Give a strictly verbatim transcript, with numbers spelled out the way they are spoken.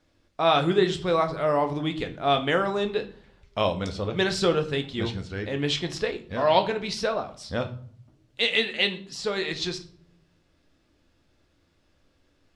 Uh, who they just played last or over the weekend? Uh, Maryland. Oh, Minnesota. Minnesota, thank you. Michigan State. And Michigan State yeah. are all going to be sellouts. Yeah. And, and, and so it's just